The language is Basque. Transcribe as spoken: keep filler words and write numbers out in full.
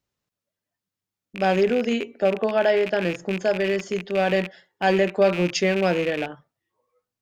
Badirudi gaurko garaietan hezkuntza berezituaren aldekoak gutxiengoa direla.